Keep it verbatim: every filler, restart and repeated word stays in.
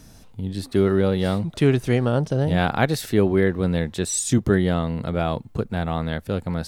You just do it real young? Two to three months, I think. Yeah, I just feel weird when they're just super young about putting that on there. I feel like I'm going to